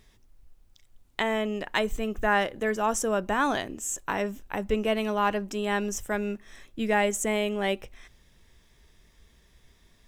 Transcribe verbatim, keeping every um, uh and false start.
And I think that there's also a balance. I've I've been getting a lot of D Ms from you guys saying, like,